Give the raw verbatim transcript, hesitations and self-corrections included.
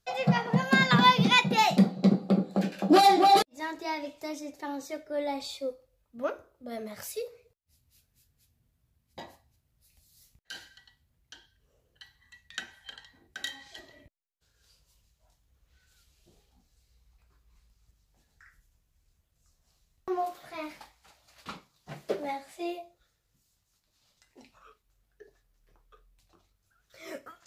Gentil avec toi, je vais te faire un chocolat chaud. Bon, bah merci. Mon frère. Merci.